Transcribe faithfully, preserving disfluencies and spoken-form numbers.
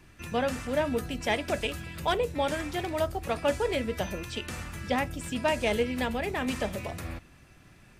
बरं पूरा मूर्ति चारिपटे अनेक मनोरंजनमूलक प्रकल्प निर्मित होउछि, जहाँकि शिवा गैलेरी नाम नामित हेब।